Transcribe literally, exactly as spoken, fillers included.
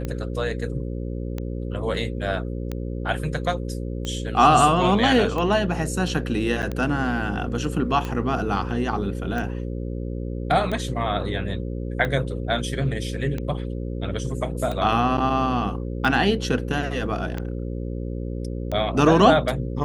حته قطايه كده، اللي هو ايه لا، عارف انت قط، مش مش اه نص اه كم يعني والله عشان. والله بحسها شكليات، انا بشوف البحر بقلع هي على الفلاح. اه ماشي، مع يعني حاجه تبقى شبه من الشاليه للبحر، انا بشوف البحر بقلع برضه. اه انا اي تيشرتايه بقى يعني. اه لا ضرورات. بقى, بقى